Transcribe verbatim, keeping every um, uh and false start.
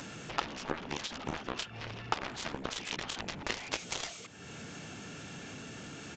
Los modos avanzan sigilosamente.